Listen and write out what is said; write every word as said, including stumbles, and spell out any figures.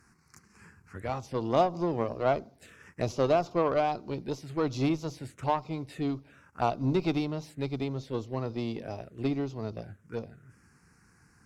For God so loved the world, right? And so that's where we're at. We, this is where Jesus is talking to uh, Nicodemus. Nicodemus was one of the uh, leaders, one of the, the